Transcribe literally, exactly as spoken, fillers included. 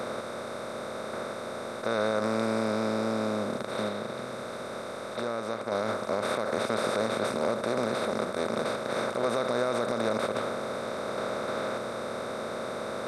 Ähm, ja, sag mal. Oh fuck, ich müsste es eigentlich wissen. Oh, dämlich, komm, dämlich. Aber sag mal ja, sag mal die Antwort.